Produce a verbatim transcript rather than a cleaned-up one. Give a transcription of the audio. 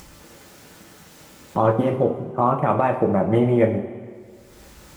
อ๋อที่ผมอ๋อแถวบ้านผมแบบไม่มีกัน